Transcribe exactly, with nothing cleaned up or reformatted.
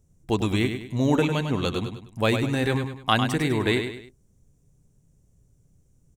പൊതുവെ മൂടൽമഞ്ഞുള്ളതും വൈകുന്നേരം അഞ്ചരയോടെ